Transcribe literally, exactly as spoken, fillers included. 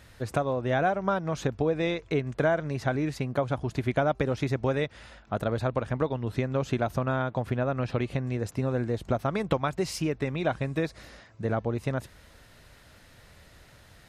Estado de alarma, no se puede entrar ni salir sin causa justificada, pero sí se puede atravesar, por ejemplo, conduciendo si la zona confinada no es origen ni destino del desplazamiento. Más de siete mil agentes de la Policía Nacional